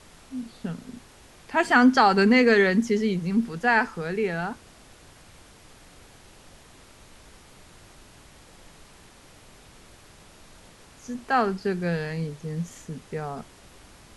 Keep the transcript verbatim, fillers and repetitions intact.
什么？他想找的那个人其实已经不在河里了。知道这个人已经死掉了。